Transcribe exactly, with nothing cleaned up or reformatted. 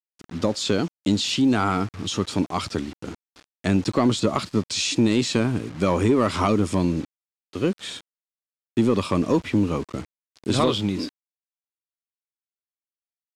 dat ze in China een soort van achterliepen. En toen kwamen ze erachter dat de Chinezen wel heel erg houden van drugs. Die wilden gewoon opium roken. Dus dat hadden ze niet.